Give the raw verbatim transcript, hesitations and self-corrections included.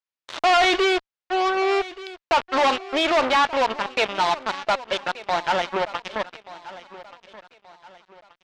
เฮ้ยดิแบบรวมนี่รวมญาติรวมทั้งเกมนอฟทั้งแบบเอกละครอะไรรวมมาให้หมด